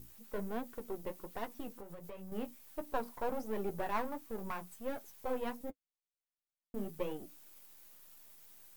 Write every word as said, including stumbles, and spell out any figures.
Тъна като депутация и поведение е по-скоро за либерална формация с по-ясни идеи.